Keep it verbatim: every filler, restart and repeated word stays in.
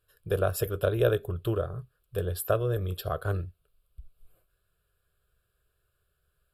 de la Secretaría de Cultura del Estado de Michoacán.